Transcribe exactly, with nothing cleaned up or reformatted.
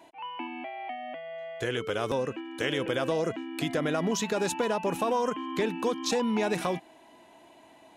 Teleoperador, teleoperador, quítame la música de espera, por favor, que el coche me ha dejado...